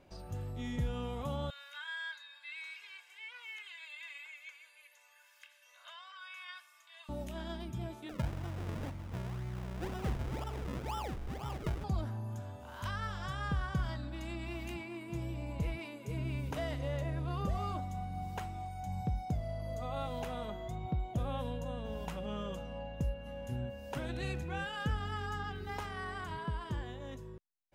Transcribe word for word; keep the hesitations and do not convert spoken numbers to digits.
You're all I need. Oh yes, you are.